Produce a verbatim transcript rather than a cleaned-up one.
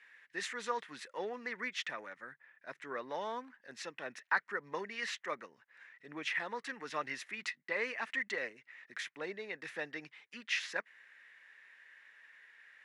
This result was only reached, however, after a long and sometimes acrimonious struggle, in which Hamilton was on his feet day after day, explaining and defending each separate